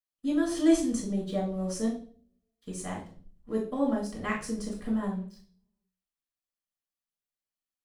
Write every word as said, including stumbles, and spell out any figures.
"You must listen to me, Jem Wilson," she said, with almost an accent of command.